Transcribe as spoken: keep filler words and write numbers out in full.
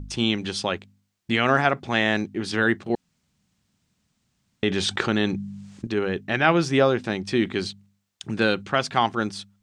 team just like the owner had a plan. It was very poor. They just couldn't do it. And that was the other thing too, because the press conference